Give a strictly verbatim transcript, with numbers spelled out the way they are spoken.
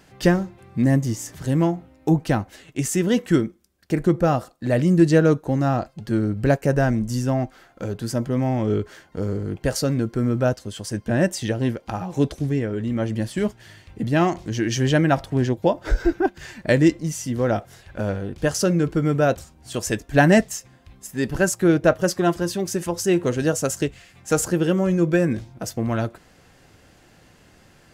qu'un indice, vraiment aucun. Et c'est vrai que quelque part, la ligne de dialogue qu'on a de Black Adam disant euh, tout simplement euh, euh, personne ne peut me battre sur cette planète, si j'arrive à retrouver euh, l'image bien sûr, eh bien, je, je vais jamais la retrouver je crois, elle est ici, voilà. Euh, personne ne peut me battre sur cette planète, c'était presque, t'as presque l'impression que c'est forcé, quoi. Je veux dire, ça serait, ça serait vraiment une aubaine à ce moment-là.